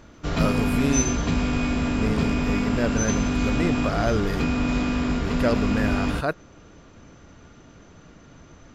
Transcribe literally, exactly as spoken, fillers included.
ערבי מימי הביניים המוקדמים, פעל בעיקר במאה האחת